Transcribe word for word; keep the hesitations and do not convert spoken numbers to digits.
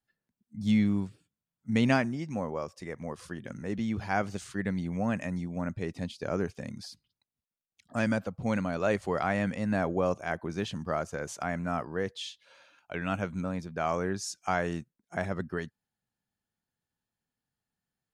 you may not need more wealth to get more freedom. Maybe you have the freedom you want and you want to pay attention to other things. I'm at the point in my life where I am in that wealth acquisition process. I am not rich. I do not have millions of dollars. I I have a great